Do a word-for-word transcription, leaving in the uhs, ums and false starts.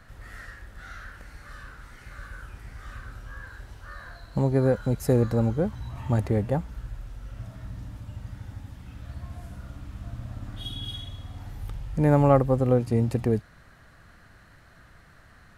നമുക്കിത് മിക്സ് ചെയ്തിട്ട് നമുക്ക് മാറ്റി വയ്ക്കാം. ഇനി നമ്മൾ അടുപ്പത്തുള്ളൊരു ചീനച്ചട്ടി വെച്ച്